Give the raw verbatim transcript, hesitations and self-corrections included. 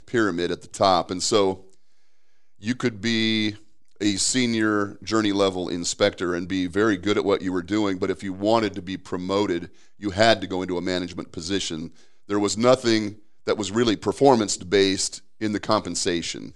pyramid at the top. And so you could be a senior journey level inspector and be very good at what you were doing, but if you wanted to be promoted, you had to go into a management position. There was nothing that was really performance-based in the compensation.